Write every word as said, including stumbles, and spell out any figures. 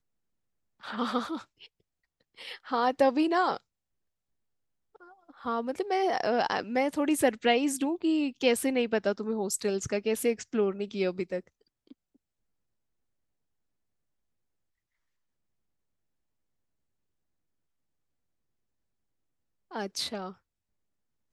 हाँ। हाँ तभी ना। हाँ मतलब मैं अ, मैं थोड़ी सरप्राइज्ड हूँ कि कैसे नहीं पता तुम्हें हॉस्टल्स का, कैसे एक्सप्लोर नहीं किया अभी तक। अच्छा।